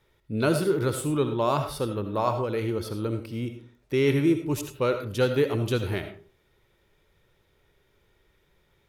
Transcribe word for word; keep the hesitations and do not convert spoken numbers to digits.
نضر رسول اللہ صلی اللہ علیہ وسلم کی تیرہویں پشت پر جد امجد ہیں۔